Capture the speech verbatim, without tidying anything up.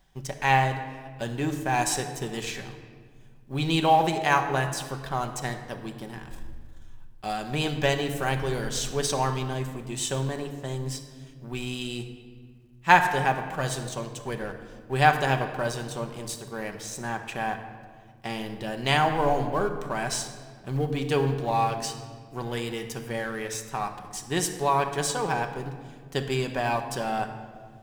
to add a new facet to this show. We need all the outlets for content that we can have. Uh, me and Benny, frankly, are a Swiss Army knife. We do so many things. We have to have a presence on Twitter. We have to have a presence on Instagram, Snapchat. And uh, now we're on WordPress, and we'll be doing blogs related to various topics. This blog just so happened to be about uh,